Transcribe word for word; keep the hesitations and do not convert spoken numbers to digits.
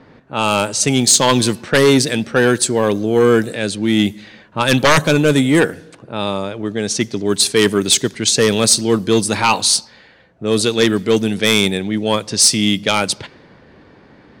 uh, singing songs of praise and prayer to our Lord as we uh, embark on another year. Uh, we're going to seek the Lord's favor. The scriptures say, unless the Lord builds the house, those that labor build in vain, and we want to see God's